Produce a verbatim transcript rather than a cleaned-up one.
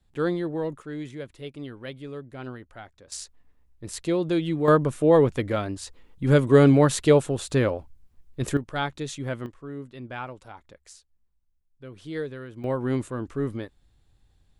During your world cruise, you have taken your regular gunnery practice. And skilled though you were before with the guns, you have grown more skillful still. And through practice, you have improved in battle tactics. Though here there is more room for improvement.